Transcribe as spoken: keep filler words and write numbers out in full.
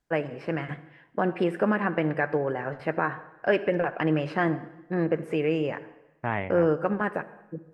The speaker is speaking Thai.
อะไรอย่างงี้ใช่ไหมวันพีซก็มาทำเป็นการ์ตูนแล้วใช่ปะเอ้ยเป็นแบบแอนิเมชันอืมเป็นซีรีส์อ่ะใช่เออครับก็มาจาก